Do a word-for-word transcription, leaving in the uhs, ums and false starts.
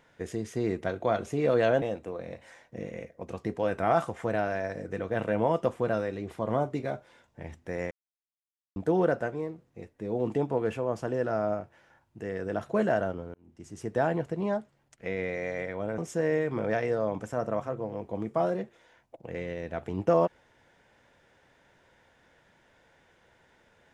Sí, sí, sí, tal cual. Sí, obviamente tuve eh, otros tipos de trabajo fuera de, de lo que es remoto, fuera de la informática. Este, pintura también. Este, hubo un tiempo que yo cuando salí de la, de, de la escuela, eran diecisiete años tenía. Eh, bueno, entonces me había ido a empezar a trabajar con, con mi padre. Eh, era pintor.